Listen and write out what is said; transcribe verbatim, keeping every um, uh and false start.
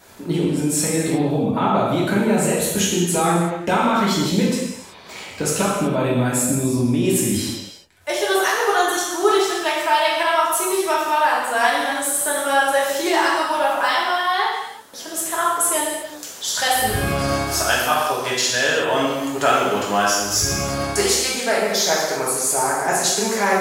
nicht um diesen Sale drumherum. Aber wir können ja selbstbestimmt sagen, da mache ich nicht mit. Das klappt nur bei den meisten nur so mäßig. Ich finde das Angebot an sich gut. Ich finde, Black Friday kann aber auch ziemlich überfordernd sein. Ich meine, es ist dann immer sehr viel Angebot auf einmal. Ich finde, es kann auch ein bisschen stressen. Es ist einfach, geht schnell und gute Angebote meistens. Ich gehe lieber in Geschäfte, muss ich sagen. Also ich bin kein